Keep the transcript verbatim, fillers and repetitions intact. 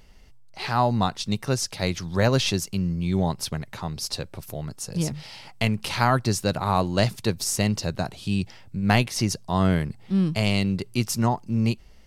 how much Nicolas Cage relishes in nuance when it comes to performances yeah. and characters that are left of center that he makes his own. Mm. And it's not Nick